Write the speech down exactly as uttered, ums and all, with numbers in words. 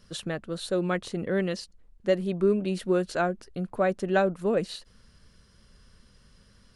The smith was so much in earnest that he boomed these words out in quite a loud voice.